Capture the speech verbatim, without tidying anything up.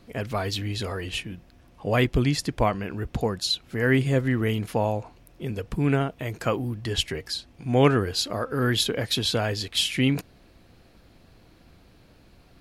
advisories are issued. Hawaii Police Department reports very heavy rainfall in the Puna and Kau districts. Motorists are urged to exercise extreme